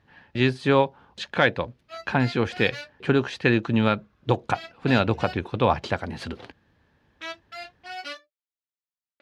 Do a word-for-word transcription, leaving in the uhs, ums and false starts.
事実上しっかりと監視をして協力している国はどこか、船はどこかということを明らかにする。